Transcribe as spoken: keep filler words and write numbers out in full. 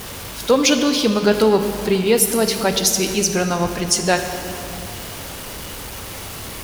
В том же духе мы готовы приветствовать в качестве избранного председателя